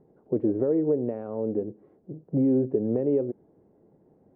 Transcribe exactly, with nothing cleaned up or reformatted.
which is very renowned and used in many of the